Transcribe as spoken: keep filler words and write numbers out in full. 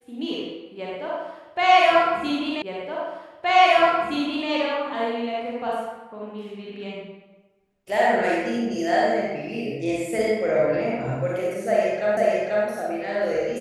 sin ir, ¿cierto? Pero sin dinero, ¿cierto? Pero sin dinero, adivina qué pasa con vivir bien. Claro, no hay dignidad en el vivir, y ese es el problema, porque entonces ahí entramos, ahí entramos también a lo de